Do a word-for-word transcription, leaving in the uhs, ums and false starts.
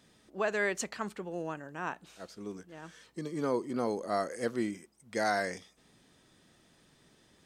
whether it's a comfortable one or not. Absolutely. Yeah. You know, you know, you know, uh, every guy